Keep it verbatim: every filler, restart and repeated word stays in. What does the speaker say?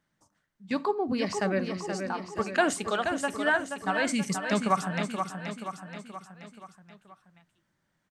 ¿Yo cómo voy a saber dónde estamos? Porque claro, si conoces la ciudad, sabes y dices, tengo que bajarme, tengo que bajarme, tengo que bajarme, tengo que bajarme, tengo que bajarme aquí.